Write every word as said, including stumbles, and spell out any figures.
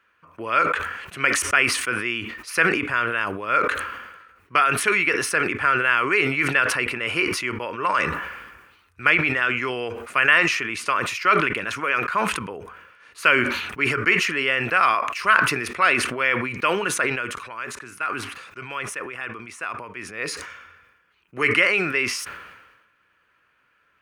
work, to make space for the seventy pounds an hour work. But until you get the seventy pounds an hour in, you've now taken a hit to your bottom line. Maybe now you're financially starting to struggle again. That's really uncomfortable. So we habitually end up trapped in this place where we don't want to say no to clients, because that was the mindset we had when we set up our business. We're getting this